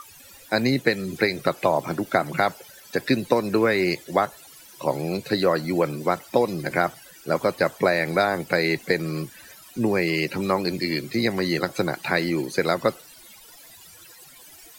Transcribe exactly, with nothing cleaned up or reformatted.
อันนี้เป็นเพลงตัดต่อพันธุกรรมครับจะขึ้นต้นด้วยวรรคของทยอยยวนวรรคต้นนะครับแล้วก็จะแปลงร่างไปเป็นหน่วยทำนองอื่นๆที่ยังมีลักษณะไทยอยู่เสร็จแล้วก็